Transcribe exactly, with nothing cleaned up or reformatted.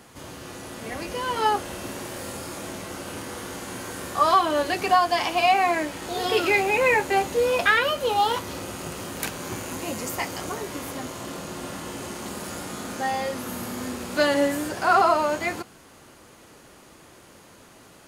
Here we go. Oh, look at all that hair. Yeah. Look at your hair, Becky. I do it. Okay, just set that one piece of buzz, buzz. Oh, there goes.